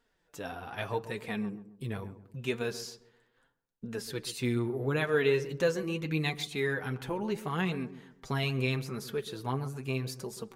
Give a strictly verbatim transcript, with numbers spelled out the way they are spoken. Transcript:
Uh, I hope they can, you know, give us the Switch two or whatever it is. It doesn't need to be next year. I'm totally fine playing games on the Switch as long as the games still support